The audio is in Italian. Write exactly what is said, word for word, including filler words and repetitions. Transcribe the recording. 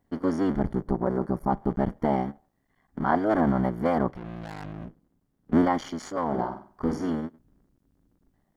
E così per tutto quello che ho fatto per te. Ma allora non è vero che mi ami. Mi lasci sola, così?